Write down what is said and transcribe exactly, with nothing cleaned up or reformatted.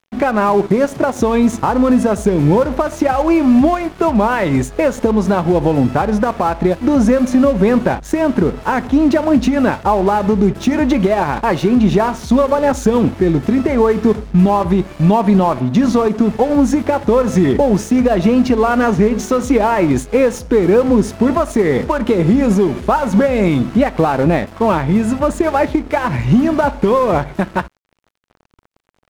canal, extrações, harmonização orofacial e muito mais. Estamos na Rua Voluntários da Pátria, duzentos e noventa, Centro, aqui em Diamantina, ao lado do Tiro de Guerra. Agende já a sua avaliação pelo trinta e oito, nove nove nove, dezoito, onze, quatorze ou siga a gente lá nas redes sociais. Esperamos por você, porque riso faz bem. E é claro, né? Com a Riso você vai ficar rindo à toa.